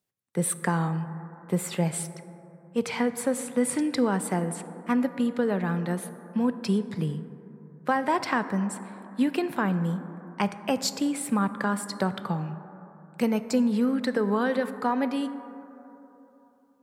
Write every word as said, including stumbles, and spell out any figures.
This calm, this rest, it helps us listen to ourselves and the people around us more deeply. While that happens, you can find me at h t smartcast dot com, connecting you to the world of comedy